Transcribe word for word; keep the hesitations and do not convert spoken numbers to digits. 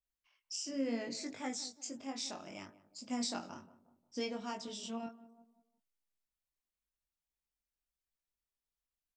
是是太是太少了呀，是太少了。所以的话就是说，